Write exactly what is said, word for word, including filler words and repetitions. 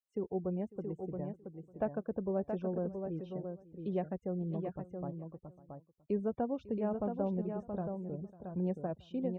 оба места для себя, так как это была тяжелая встреча, и я хотел немного поспать. Из-за того, что я опоздал на регистрацию, мне сообщили,